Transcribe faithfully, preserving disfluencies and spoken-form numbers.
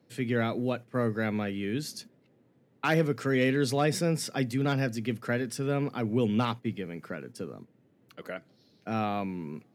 figure out what program I used. I have a creator's license. I do not have to give credit to them. I will not be giving credit to them. Okay. Um,